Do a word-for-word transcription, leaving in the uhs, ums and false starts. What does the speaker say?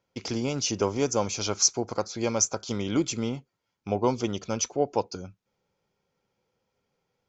i klienci dowiedzą się, że współpracujemy z takimi ludźmi, mogą wyniknąć kłopoty.